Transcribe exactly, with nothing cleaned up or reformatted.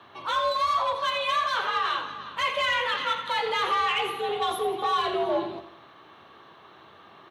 الله خيرها أكان حقا لها عز وسلطان